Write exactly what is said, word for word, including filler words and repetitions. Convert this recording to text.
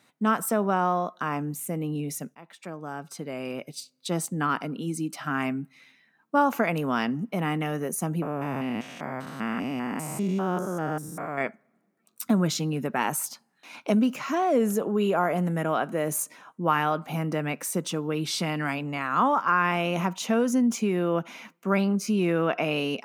not so well. I'm sending you some extra love today. It's just not an easy time, well, for anyone. And I know that some people are and wishing you the best. And because we are in the middle of this wild pandemic situation right now, I have chosen to bring to you a